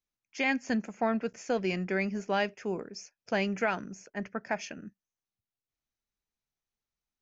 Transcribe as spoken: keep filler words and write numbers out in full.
Jansen performed with Sylvian during his live tours, playing drums and percussion.